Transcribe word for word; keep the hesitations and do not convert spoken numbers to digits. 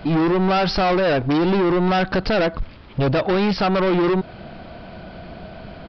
yorumlar sağlayarak, belirli yorumlar katarak ya da o insanlar o yorum